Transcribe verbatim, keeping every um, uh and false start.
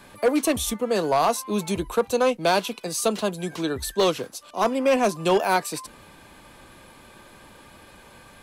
Every time Superman lost, it was due to kryptonite, magic, and sometimes nuclear explosions. Omni-Man has no access to